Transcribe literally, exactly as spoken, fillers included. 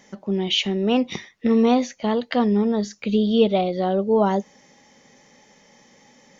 coneixement, només cal que no n'escrigui res, algú altre